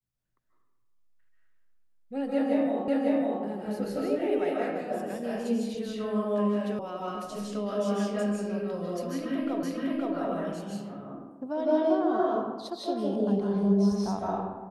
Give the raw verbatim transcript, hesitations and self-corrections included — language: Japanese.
まあでも、でも、あの、そ、それ以外はいかがですかね。妊娠中の体調は、父とは知らずのと、つわりとかもありましたか？つわりは初期にありました。